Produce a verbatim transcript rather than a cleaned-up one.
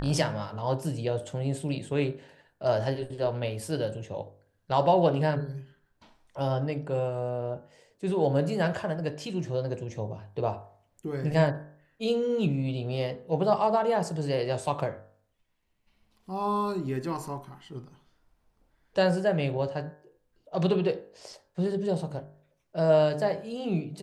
影响嘛，然后自己要重新梳理，所以呃，它就叫美式的足球。然后包括你看，呃，那个就是我们经常看的那个踢足球的那个足球吧，对吧？对。你看英语里面，我不知道澳大利亚是不是也叫 soccer？ 啊，也叫 soccer， 是的。但是在美国它，啊不对不对，不是不叫 soccer， 呃，在英语